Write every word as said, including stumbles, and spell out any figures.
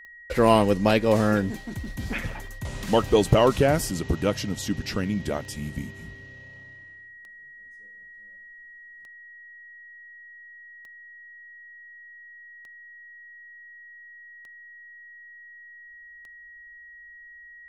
Strong with Mike O'Hearn. Mark Bell's Powercast is a production of super training dot t v.